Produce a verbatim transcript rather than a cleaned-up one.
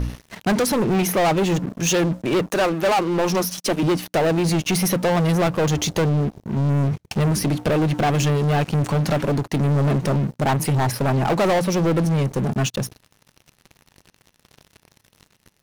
Len to som myslela, vieš, že je teda veľa možností ťa vidieť v televízii, či si sa toho nezlákol, že či to mm, nemusí byť pre ľudí práve že nejakým kontraproduktívnym momentom v rámci hlasovania. A ukázalo sa, že vôbec nie je teda, našťastie.